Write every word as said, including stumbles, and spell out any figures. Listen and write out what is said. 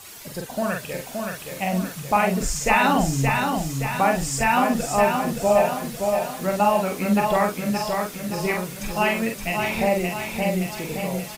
It's a corner kick, corner kick. And by the sound, sound, by the sound of the ball, Ronaldo in the dark, in the dark, is able to time it and head it, head it to the goal.